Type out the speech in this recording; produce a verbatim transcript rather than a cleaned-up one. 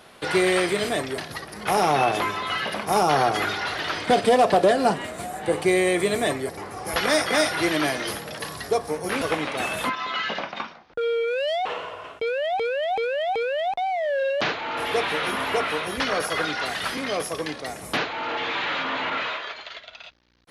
Perché viene meglio. Ah, ah. Perché la padella? Perché viene meglio. Per me, me viene meglio. Dopo ognuno come pare. Dopo, dopo ognuno la fa come pare. Ognuno la fa come pare.